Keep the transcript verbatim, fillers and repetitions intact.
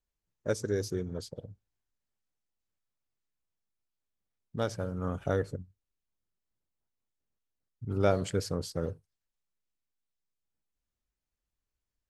آسر ياسين مثلا. مثلا آه، حاجة كده. لا مش لسه مستوعب.